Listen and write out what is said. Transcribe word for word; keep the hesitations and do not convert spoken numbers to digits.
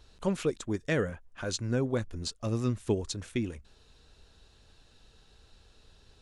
Conflict with error has no weapons other than thought and feeling.